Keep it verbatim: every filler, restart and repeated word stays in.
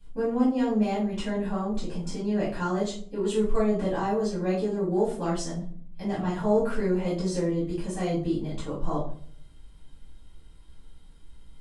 When one young man returned home to continue at college, it was reported that I was a regular Wolf Larson and that my whole crew had deserted because I had beaten it to a pulp.